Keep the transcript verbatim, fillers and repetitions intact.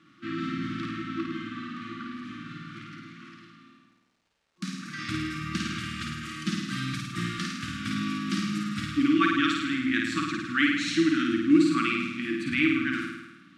You know what? Yesterday we had such a great shoot on the goose hunting, and today we're going to